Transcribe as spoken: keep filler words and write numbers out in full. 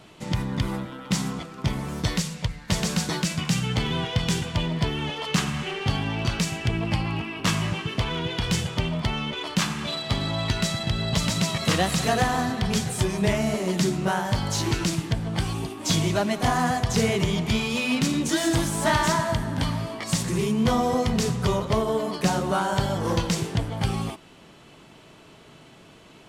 テラスから見つめる街、散りばめたジェリービーンズさ、スクリーンの向こう側を